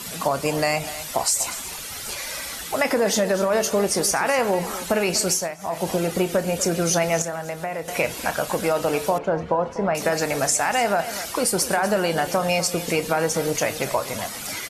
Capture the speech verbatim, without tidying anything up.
godine poslije. U nekadašnjoj Dobrovoljačkoj ulici u Sarajevu prvi su se okupili pripadnici udruženja Zelene beretke, a kako bi odali počast borcima i građanima Sarajeva koji su stradali na tom mjestu prije dvadeset četiri godine.